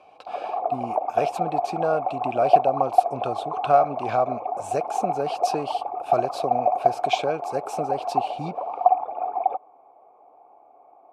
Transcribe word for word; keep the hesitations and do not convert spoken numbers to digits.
Die Rechtsmediziner, die die Leiche damals untersucht haben, die haben sechsundsechzig Verletzungen festgestellt, sechsundsechzig Hieb-